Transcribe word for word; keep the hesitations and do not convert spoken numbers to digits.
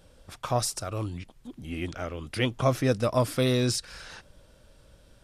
Of course, I don't, I don't drink coffee at the office.